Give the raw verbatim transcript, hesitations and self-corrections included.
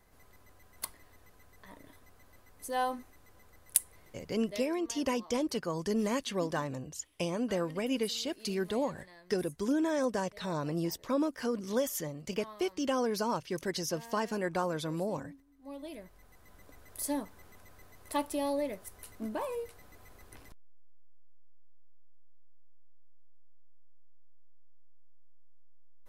I don't know. So... And guaranteed identical to natural diamonds. And they're ready to ship to your door. Go to Blue Nile dot com and use promo code LISTEN to get fifty dollars off your purchase of five hundred dollars or more. More later. So, talk to y'all later. Bye.